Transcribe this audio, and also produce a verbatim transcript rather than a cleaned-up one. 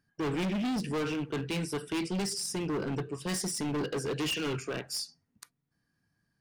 The re-released version contains the "Fatalist" single and the "Prophecy" single as additional tracks.